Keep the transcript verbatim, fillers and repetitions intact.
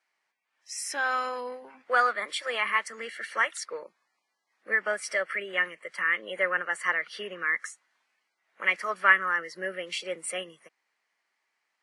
So... Well, eventually I had to leave for flight school. We were both still pretty young at the time. Neither one of us had our cutie marks. When I told Vinyl I was moving, she didn't say anything.